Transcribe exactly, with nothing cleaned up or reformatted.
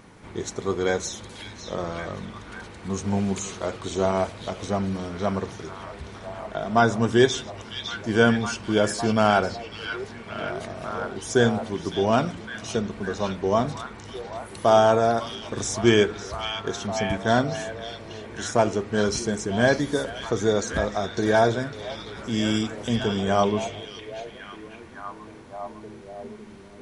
este regresso uh, nos números a que já, a que já, me, já me referi. Uh, mais uma vez, tivemos que acionar uh, o centro de Boane, o centro de fundação de Boane, para receber estes moçambicanos, prestar-lhes a primeira assistência médica, fazer a, a, a triagem e encaminhá-los